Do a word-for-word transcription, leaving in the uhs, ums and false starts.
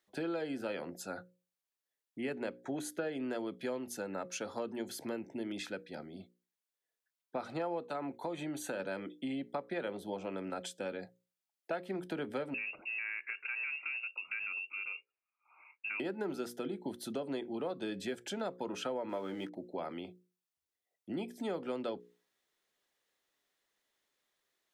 Tyle i zające. Jedne puste, inne łypiące na przechodniów smętnymi ślepiami. Pachniało tam kozim serem i papierem złożonym na cztery. Takim, który wewnątrz... Jednym ze stolików cudownej urody dziewczyna poruszała małymi kukłami. Nikt nie oglądał